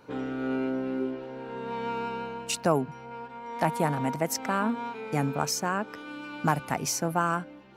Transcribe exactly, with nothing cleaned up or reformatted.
Čtou Tatiana Medvecká, Jan Vlasák, Marta Isová,